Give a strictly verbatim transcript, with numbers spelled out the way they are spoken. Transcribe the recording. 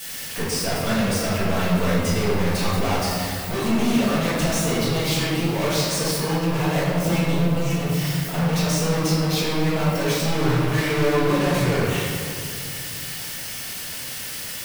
Good stuff. My name is Doctor Ryan Glenn. Today we're going to talk about what you need on your test day to make sure you are successful. You have everything you need on your test day to make sure you're not thirsty or hungry or whatever.